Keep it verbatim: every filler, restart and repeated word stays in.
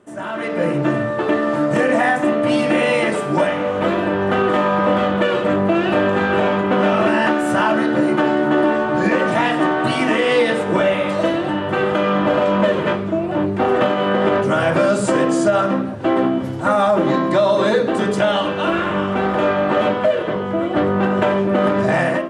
Sorry, baby, it has to be this way. Oh, I'm sorry, baby, it has to be this way. Driver said, son, how you going to town? And